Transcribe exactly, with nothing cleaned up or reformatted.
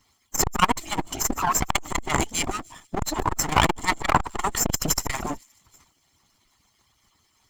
Sobald wir diese Kausalitäten erheben, müssen unsere Leitwerte auch berücksichtigt werden.